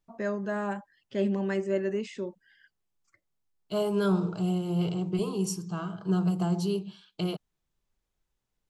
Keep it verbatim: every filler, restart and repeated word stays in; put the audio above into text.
papel da que a irmã mais velha deixou. É, não, é, é bem isso, tá? Na verdade,